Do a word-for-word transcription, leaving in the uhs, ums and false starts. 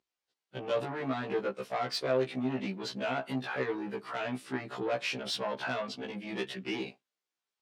Another reminder that the Fox Valley community was not entirely the crime-free collection of small towns many viewed it to be.